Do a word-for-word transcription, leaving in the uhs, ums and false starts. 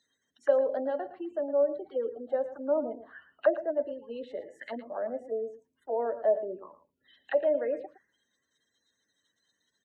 So another piece I'm going to do in just a moment is going to be leashes and harnesses for a beagle. Again, raise your